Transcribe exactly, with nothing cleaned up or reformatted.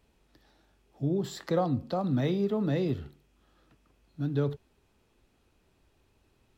Hun skranta mer og mer, men døk